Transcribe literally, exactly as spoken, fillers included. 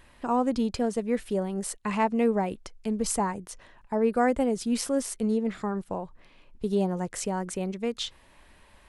all the details of your feelings. I have no right, and besides, I regard that as useless and even harmful, began Alexey Alexandrovitch.